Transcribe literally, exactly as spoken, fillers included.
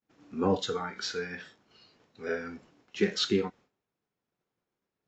motorbike safe, um, jet ski on